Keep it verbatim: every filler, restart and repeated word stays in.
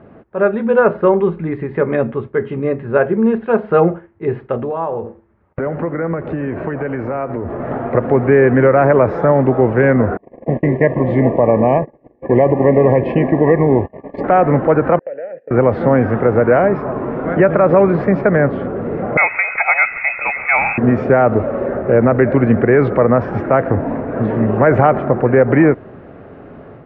para a liberação dos licenciamentos pertinentes à administração estadual. É um programa que foi idealizado para poder melhorar a relação do governo com quem quer produzir no Paraná. Olhar do governador Ratinho que o governo do estado não pode atrapalhar as relações empresariais e atrasar os licenciamentos. Iniciado é, na abertura de empresas, o Paraná se destaca os mais rápidos para poder abrir